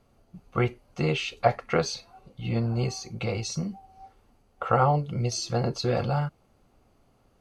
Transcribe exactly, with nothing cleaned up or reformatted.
British actress Eunice Gayson crowned Miss Venezuela